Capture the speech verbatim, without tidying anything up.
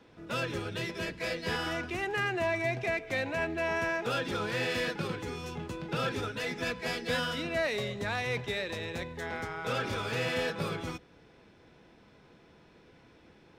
Dolio neithu Kenya. Kinene gike kenene. Dolio e dolio. Dolio neithu Kenya. Ire inya ekerereka. Dolio e dolio.